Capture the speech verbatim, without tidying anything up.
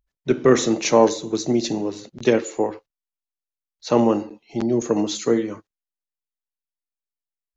The person Charles was meeting was, therefore, someone he knew from Australia.